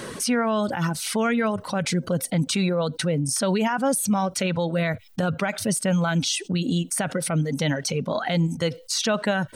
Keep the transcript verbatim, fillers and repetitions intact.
six-year-old, I have four-year-old quadruplets and two-year-old twins. So we have a small table where the breakfast and lunch we eat separate from the dinner table. And the Stroke